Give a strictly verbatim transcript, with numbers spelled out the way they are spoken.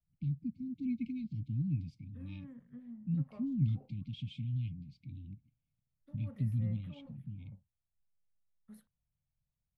バックカントリー的なやつだと思うんですけどね。うんうん、なんか競技って私知らないんですけど、レッドブルぐらいしか。はい。